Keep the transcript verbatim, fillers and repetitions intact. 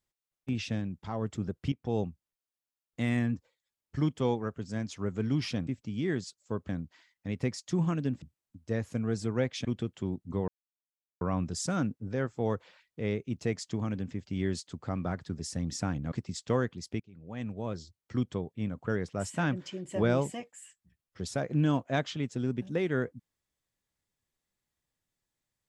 power to the people. And Pluto represents revolution, fifty years for Pen, and it takes two hundred death and resurrection Pluto to go around the sun. Therefore, uh, it takes two hundred fifty years to come back to the same sign. Now, historically speaking, when was Pluto in Aquarius last time? seventeen seventy-six. Well, precise. No, actually, it's a little bit later.